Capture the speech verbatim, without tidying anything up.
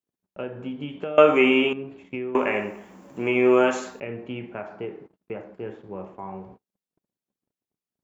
A digital weighing scale and numerous empty plastic bags were found.